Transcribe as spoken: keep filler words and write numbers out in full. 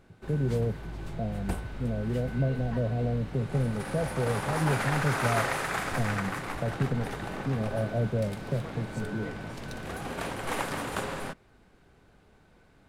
contributor, um, you know, you don't might not know how long it's going to sit in the check for. How do you accomplish that um, by keeping it, you know, as a check for computer?